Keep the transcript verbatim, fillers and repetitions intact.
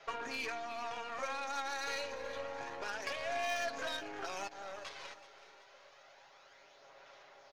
I'll be alright. My head's up.